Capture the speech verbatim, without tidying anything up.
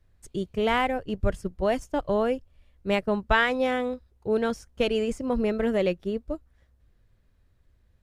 Y claro, y por supuesto, hoy me acompañan unos queridísimos miembros del equipo.